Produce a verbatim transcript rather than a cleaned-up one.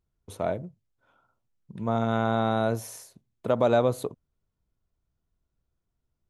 saiba, mas trabalhava só.